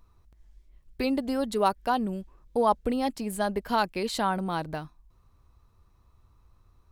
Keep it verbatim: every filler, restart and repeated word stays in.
ਪਿੰਡ ਦਿਓ ਜੁਆਕਾਂ ਨੂੰ ਉਹ ਆਪਣੀਆਂ ਚੀਜ਼ਾਂ ਦਿਖਾ ਕੇ ਛਾਣ ਮਾਰਦਾ.